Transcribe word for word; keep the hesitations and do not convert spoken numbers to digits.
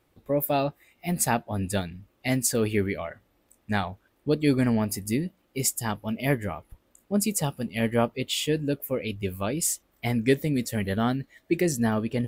profile and tap on done. And so here we are. Now, what you're going to want to do is tap on AirDrop. Once you tap on AirDrop, it should look for a device, and good thing we turned it on because now we can